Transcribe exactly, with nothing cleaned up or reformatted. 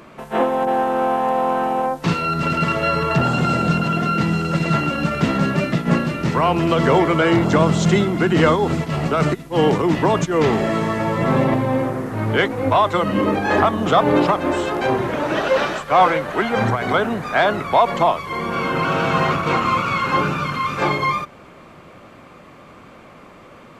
From the golden age of steam video, the people who brought you Dick Barton, Comes Up Trumps, starring William Franklin and Bob Todd.